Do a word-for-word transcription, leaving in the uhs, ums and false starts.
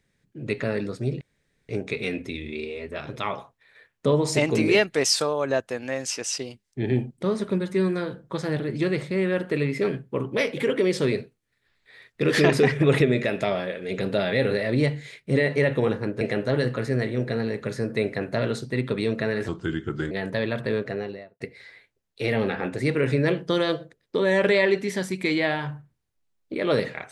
década del dos mil, en que en T V, da- todo, todo se En T V convirtió, empezó la tendencia, sí. todo se convirtió en una cosa de... re- Yo dejé de ver televisión, por, eh, y creo que me hizo bien. Creo que me hizo bien porque me encantaba, me encantaba ver. O sea, había, era, era como la fant- me encantaba la decoración, había un canal de decoración, te encantaba lo esotérico, había un canal de esotérico, te encantaba el arte, había un canal de arte. Era una fantasía, pero al final todo era, todo era realities, así que ya, ya lo dejas.